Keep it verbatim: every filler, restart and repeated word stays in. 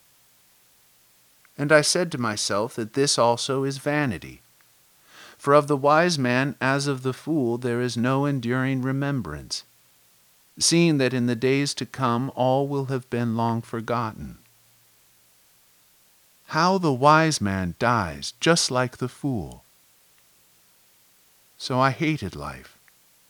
And I said to myself that this also is vanity. For of the wise man as of the fool there is no enduring remembrance, seeing that in the days to come all will have been long forgotten. How the wise man dies just like the fool. So I hated life,